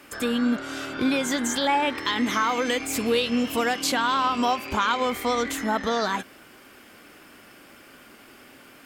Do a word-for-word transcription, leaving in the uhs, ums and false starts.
Sting, lizard's leg and howlet's wing for a charm of powerful trouble. I